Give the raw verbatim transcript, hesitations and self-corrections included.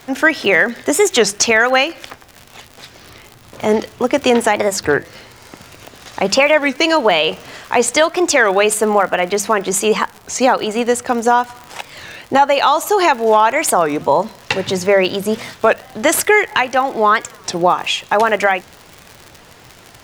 for here, this is just tearaway. And look at the inside of the skirt. I teared everything away. I still can tear away some more, but I just wanted you to see how, see how easy this comes off. Now they also have water soluble, which is very easy, but this skirt I don't want to wash. I want to dry.